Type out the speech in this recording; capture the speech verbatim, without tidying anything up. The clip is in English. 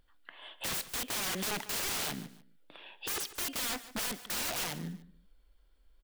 He's bigger than I am. He's bigger than I am.